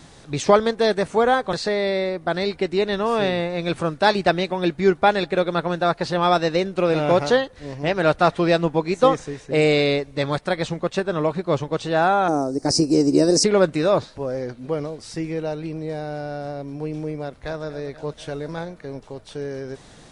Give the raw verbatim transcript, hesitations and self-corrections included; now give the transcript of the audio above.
visualmente desde fuera, con ese panel que tiene, ¿no? Sí. Eh, en el frontal y también con el Pure Panel, creo que me comentabas que se llamaba de dentro del Ajá, coche, uh-huh. eh, me lo he estado estudiando un poquito, sí, sí, sí. Eh, demuestra que es un coche tecnológico, es un coche ya de casi que diría del siglo veintidós. Pues bueno, sigue la línea muy muy marcada de coche alemán, que es un coche de